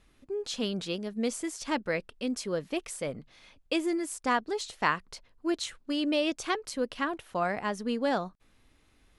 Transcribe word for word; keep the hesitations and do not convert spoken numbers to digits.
Changing of Missus Tebrick into a vixen is an established fact which we may attempt to account for as we will.